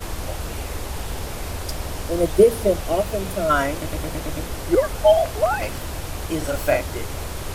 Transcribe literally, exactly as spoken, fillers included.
In addition, oftentimes, your whole life is affected.